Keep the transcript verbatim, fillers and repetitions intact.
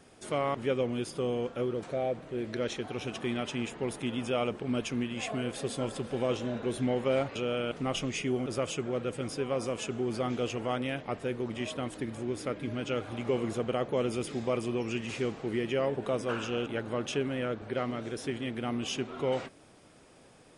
Wiadomo, jest to Eurocup, gra się troszeczkę inaczej niż w polskiej lidze, ale po meczu mieliśmy w Sosnowcu poważną rozmowę, że naszą siłą zawsze była defensywa, zawsze było zaangażowanie, a tego gdzieś tam w tych dwóch ostatnich meczach ligowych zabrakło, ale zespół bardzo dobrze dzisiaj odpowiedział. Pokazał, że jak walczymy, jak gramy agresywnie, gramy szybko.